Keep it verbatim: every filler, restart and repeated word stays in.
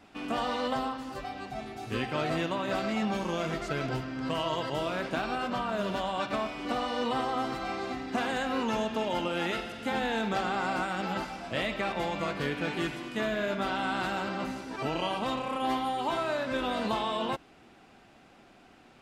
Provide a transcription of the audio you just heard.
Eikä iloja niin murroiksi, mutta voi tämä maailma kattalla. En luotu ole itkemään, eikä oota keitä kitkemään. Hurra, hurra, hoi minun laula.